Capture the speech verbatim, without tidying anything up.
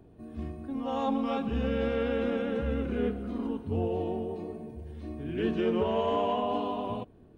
К нам на берег крутой ледяной